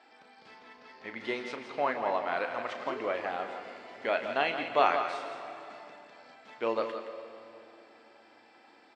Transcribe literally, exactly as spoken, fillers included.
Maybe gain some coin while I'm at it. How much coin do I have? Got ninety bucks. Build up